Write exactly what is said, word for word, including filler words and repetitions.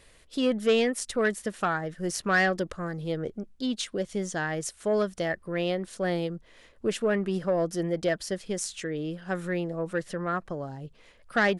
He advanced towards the five, who smiled upon him, each with his eyes full of that grand flame which one beholds in the depths of history hovering over Thermopylae, cried